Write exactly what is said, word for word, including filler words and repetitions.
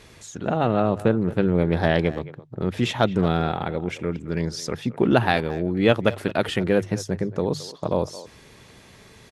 بس لا لا، فيلم فيلم جميل هيعجبك، مفيش حد ما عجبوش لورد اوف ذا رينجز، في كل حاجة، وبياخدك في الأكشن كده تحس إنك أنت بص خلاص.